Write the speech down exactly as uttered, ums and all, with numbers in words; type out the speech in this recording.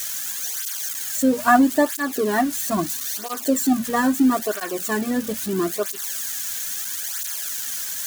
Su hábitat natural son bosques templados y matorrales áridos de clima tropical.